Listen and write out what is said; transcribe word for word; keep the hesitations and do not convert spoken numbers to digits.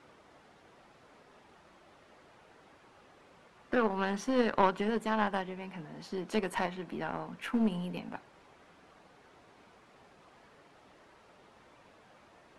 对，我们是，我觉得加拿大这边可能是这个菜是比较出名一点吧。